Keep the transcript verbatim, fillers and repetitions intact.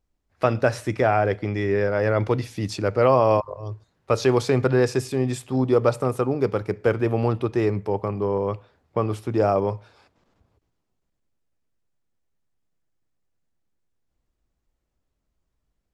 fantasticare, quindi era, era un po' difficile, però facevo sempre delle sessioni di studio abbastanza lunghe perché perdevo molto tempo quando, quando studiavo.